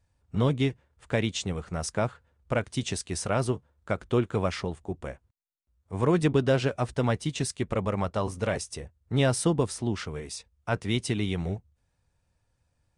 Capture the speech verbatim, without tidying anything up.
Ноги в коричневых носках практически сразу, как только вошел в купе. Вроде бы даже автоматически пробормотал «здрасте», не особо вслушиваясь, ответили ему.